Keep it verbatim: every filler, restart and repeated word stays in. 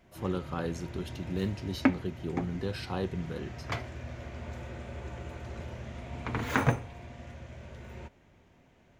volle Reise durch die ländlichen Regionen der Scheibenwelt.